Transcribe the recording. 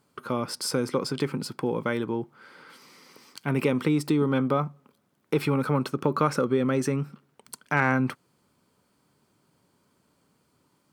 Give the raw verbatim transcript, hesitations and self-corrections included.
podcast. So there's lots of different support available. And again, please do remember, if you want to come onto the podcast, that would be amazing. And